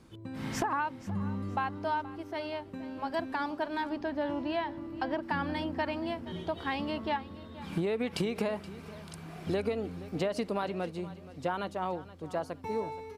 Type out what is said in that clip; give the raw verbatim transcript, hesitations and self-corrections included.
साहब, बात तो आपकी सही है, मगर काम करना भी तो जरूरी है। अगर काम नहीं करेंगे तो खाएंगे क्या? ये भी ठीक है, लेकिन जैसी तुम्हारी मर्जी, जाना चाहो तो जा सकती हो।